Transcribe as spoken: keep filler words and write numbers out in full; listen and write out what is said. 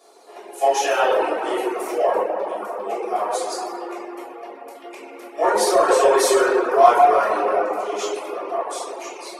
Functionality being performed in a low-power system. Morningstar has always served a broad variety of applications for our power solutions.